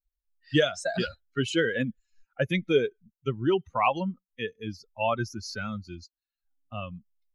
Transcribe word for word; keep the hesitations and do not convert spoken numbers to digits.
Yeah, so. yeah, for sure. And I think the the real problem, as odd as this sounds, is um,